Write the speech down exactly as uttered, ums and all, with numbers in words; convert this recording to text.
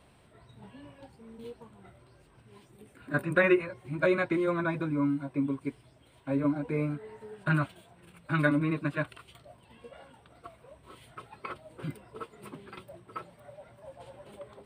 At hintayin, hintayin natin yung ano idol, yung ating bulkit. Ay yung ating ano, hanggang uminit na siya.